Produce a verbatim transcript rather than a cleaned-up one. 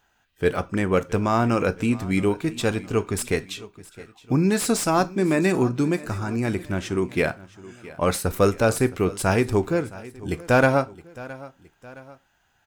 फिर अपने वर्तमान और अतीत वीरों के चरित्रों के स्केच। उन्नीस सौ सात में मैंने उर्दू में कहानियां लिखना शुरू किया और सफलता से प्रोत्साहित होकर लिखता रहा।